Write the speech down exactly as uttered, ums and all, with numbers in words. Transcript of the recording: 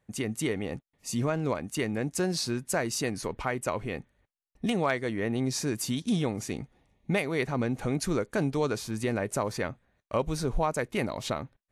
件界面，喜欢软件能真实在线所拍照片。另外一个原因是其易用性， Mac 为他们腾出了更多的时间来照相，而不是花在电脑上。